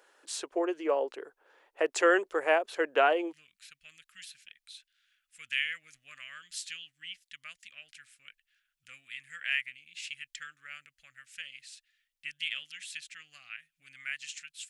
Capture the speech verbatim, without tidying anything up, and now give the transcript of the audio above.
supported the altar, had turned perhaps her dying looks upon the crucifix, for there, with one arm still wreathed about the altar foot, though in her agony she had turned round upon her face, did the elder sister lie when the magistrates